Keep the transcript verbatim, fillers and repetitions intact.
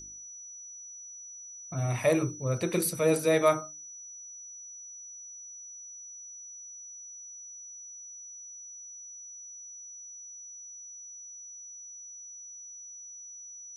آه حلو، ورتبت السفرية ازاي بقى؟